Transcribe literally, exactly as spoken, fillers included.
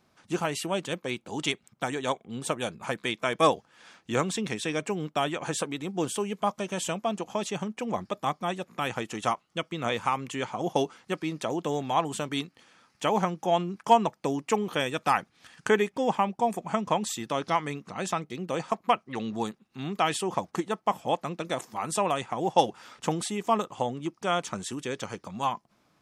亦係示威者被堵截，大約有五十人係被逮捕。而響星期四嘅中午，大約係十二點半，數以百計嘅上班族開始響中環畢打街一帶係聚集，一邊係喊住口號，一邊走到馬路上邊，走向干干諾道中嘅一帶。佢哋高喊光復香港時代革命、解散警隊、刻不容緩、五大訴求缺一不可等等嘅反修例口號。從事法律行業嘅陳小姐就係咁話。